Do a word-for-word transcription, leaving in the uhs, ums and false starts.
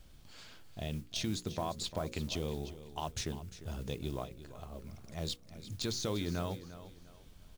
and choose the Bob, Spike, and Joe option uh, that you like. Um, as just so you know,